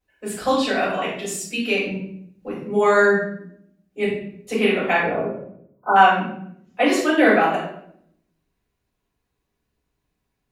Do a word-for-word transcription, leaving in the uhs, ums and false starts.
this culture of like just speaking with more, you know, ticketed vocabulary. Um, I just wonder about that.